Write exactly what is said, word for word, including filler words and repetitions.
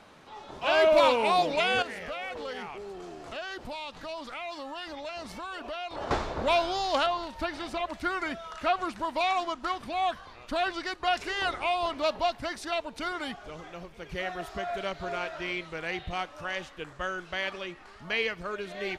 Oh, oh lands badly. A-Pac goes out of the ring and lands very badly. Raul takes this opportunity, covers Bravado, but Bill Clark tries to get back in. Oh, and Buck takes the opportunity. Don't know if the cameras picked it up or not, Dean, but A-Pac crashed and burned badly. May have hurt his knee.